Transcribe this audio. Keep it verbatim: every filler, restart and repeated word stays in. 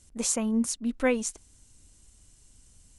The saints be praised.